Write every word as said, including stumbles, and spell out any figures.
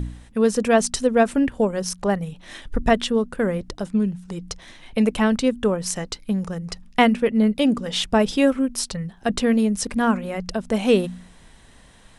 It was addressed to the Reverend Horace Glennie, perpetual curate of Moonfleet, in the county of Dorset, England, and written in English by Hugh Rootston, attorney in signariat of The Hague.